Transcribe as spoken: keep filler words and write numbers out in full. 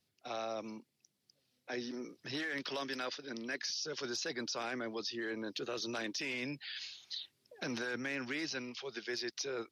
Um, I'm here in Colombia now for the next uh, for the second time. I was here in uh, two thousand nineteen, and the main reason for the visit uh,